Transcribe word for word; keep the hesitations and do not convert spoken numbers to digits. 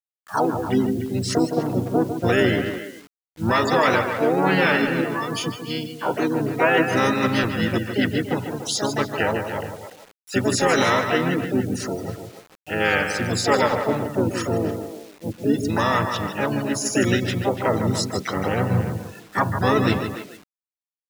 ao vivo em seu computador play. Mas olha, foi aí, eu acho que talvez uns dez anos da minha vida que vi uma produção daquela, cara. Se você olhar, tem no YouTube o show. É, se você olhar como foi o show, o Chris Martin é um excelente vocalista, cara. É uma, a banda